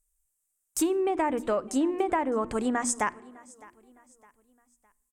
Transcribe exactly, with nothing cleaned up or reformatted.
金メダルと銀メダルを取りました。